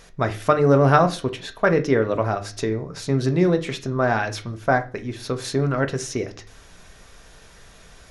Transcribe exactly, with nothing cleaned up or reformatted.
My funny little house, which is quite a dear little house too, assumes a new interest in my eyes from the fact that you so soon are to see it.